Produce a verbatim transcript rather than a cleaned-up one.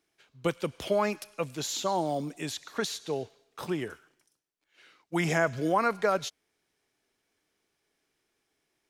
but the point of the psalm is crystal clear. We have one of God's